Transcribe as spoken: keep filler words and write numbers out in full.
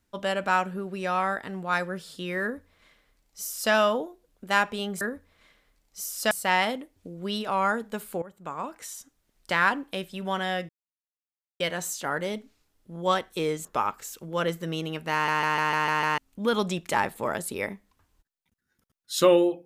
little bit about who we are and why we're here. So that being so said, we are the Fourth Box. Dad, if you want to get us started, what is box? What is the meaning of that? Little deep dive for us here. So